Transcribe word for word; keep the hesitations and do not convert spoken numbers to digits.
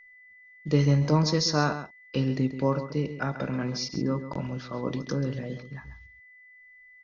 Desde entonces a el deporte ha permanecido como el favorito de la isla.